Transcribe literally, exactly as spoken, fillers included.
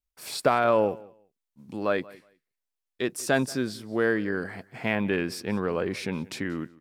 style, like, it senses where your hand is in relation to